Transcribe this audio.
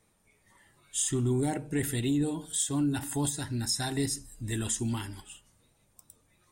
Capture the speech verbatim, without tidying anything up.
Su lugar preferido son las fosas nasales de los humanos.